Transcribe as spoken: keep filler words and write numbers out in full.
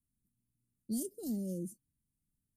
Likewise.